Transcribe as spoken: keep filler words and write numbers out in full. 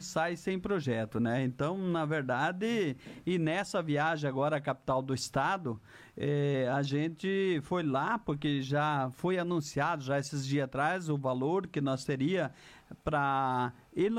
sai sem projeto, né? Então, na verdade, e nessa viagem agora à capital do estado, é, a gente foi lá porque já foi anunciado, já esses dias atrás, o valor que nós teria para